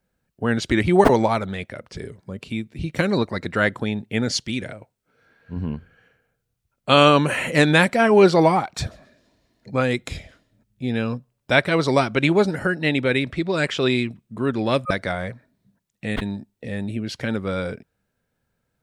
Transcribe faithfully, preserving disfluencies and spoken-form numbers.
wearing a Speedo. He wore a lot of makeup too. Like he he kind of looked like a drag queen in a Speedo. Mm-hmm. Um, and that guy was a lot. Like, you know, that guy was a lot, but he wasn't hurting anybody. People actually grew to love that guy. And and he was kind of a